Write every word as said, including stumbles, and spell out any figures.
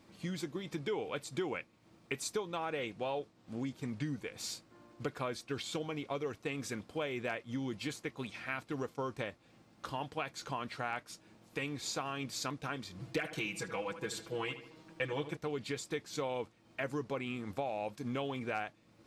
Hughes agreed to do it. Let's do it. It's still not a, well, we can do this, because there's so many other things in play that you logistically have to refer to complex contracts, things signed sometimes decades ago at this point, and look at the logistics of everybody involved, knowing that